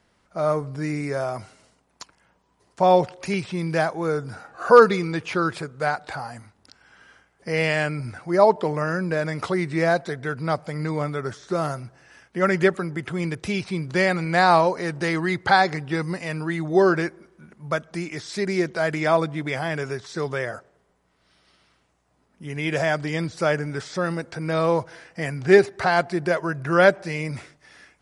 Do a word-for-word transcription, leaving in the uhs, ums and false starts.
of the uh, false teaching that was hurting the church at that time. And we ought to learn that in Ecclesiastes there's nothing new under the sun. The only difference between the teaching then and now is they repackage them and reword it, but the insidious ideology behind it is still there. You need to have the insight and discernment to know, and this passage that we're addressing